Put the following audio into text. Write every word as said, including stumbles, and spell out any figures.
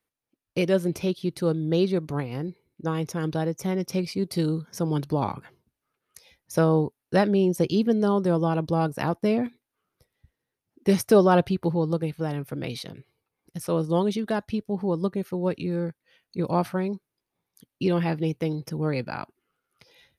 It doesn't take you to a major brand. nine times out of ten, it takes you to someone's blog. So that means that even though there are a lot of blogs out there, there's still a lot of people who are looking for that information. And so as long as you've got people who are looking for what you're you're offering, you don't have anything to worry about.